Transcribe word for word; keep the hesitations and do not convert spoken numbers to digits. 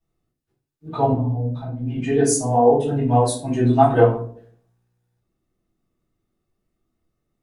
O cão marrom caminha em direção a outro animal escondido na grama.